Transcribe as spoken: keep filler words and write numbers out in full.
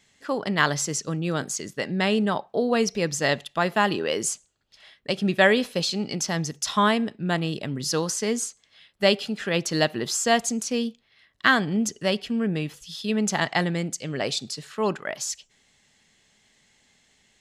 analysis or nuances that may not always be observed by valuers. They can be very efficient in terms of time, money, and resources. They can create a level of certainty, and they can remove the human element in relation to fraud risk.